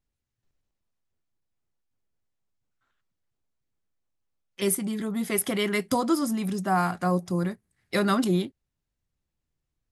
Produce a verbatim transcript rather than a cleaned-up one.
Esse livro me fez querer ler todos os livros da, da autora. Eu não li.